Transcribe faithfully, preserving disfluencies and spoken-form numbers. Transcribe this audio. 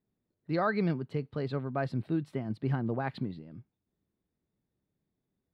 The argument would take place over by some food stands behind the Wax Museum.